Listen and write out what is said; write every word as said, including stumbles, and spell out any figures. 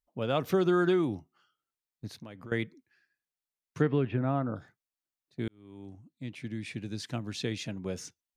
without further ado, it's my great privilege and honor to introduce you to this conversation with